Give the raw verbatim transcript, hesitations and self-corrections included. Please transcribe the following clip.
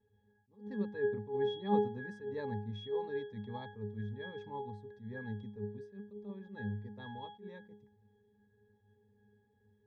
Nu, tai va taip ir pavažinėjau tada visą dieną, kai išėjau nuo ryto iki vakaro atvažinėjau, išmokau sukti vieną į kitą pusę ir po to, žinai, kai tą moki lieka tik